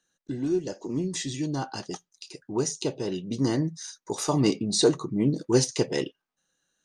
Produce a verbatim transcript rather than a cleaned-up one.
Le la commune fusionna avec Westkapelle-Binnen pour former une seule commune, Westkapelle.